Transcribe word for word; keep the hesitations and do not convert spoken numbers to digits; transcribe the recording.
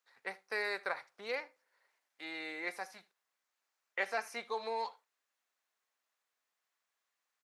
este traspié y es así, es así como